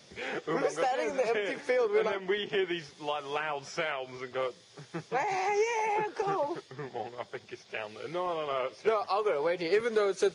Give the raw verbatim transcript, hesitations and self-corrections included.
We're standing in the empty field. We're and like, then we hear these like loud sounds and go, yeah, yeah, go. I think it's down there. No, no, no. No, I'll go. Wait here. Even though it said